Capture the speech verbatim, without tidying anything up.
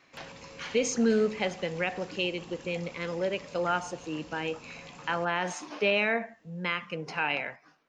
This move has been replicated within analytic philosophy by Alasdair MacIntyre.